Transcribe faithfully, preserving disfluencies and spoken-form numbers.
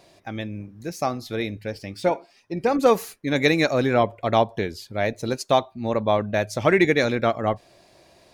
I mean, this sounds very interesting. So, in terms of you know getting your early adop- adopters, right? So let's talk more about that. So, how did you get your early adopters?